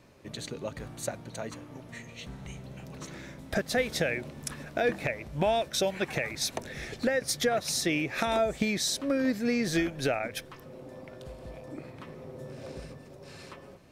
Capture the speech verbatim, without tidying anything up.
It just looked like a sad potato. Potato. Okay, marks on the case. Let's just see how he smoothly zooms out.